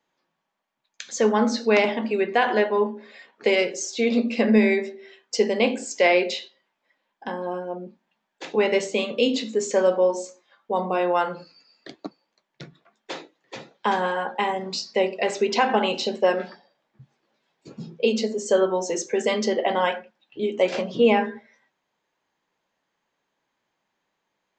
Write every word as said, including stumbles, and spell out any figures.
So once we're happy with that level, the student can move to the next stage um, where they're seeing each of the syllables one by one. Uh, and they, as we tap on each of them, each of the syllables is presented, and I, you, they can hear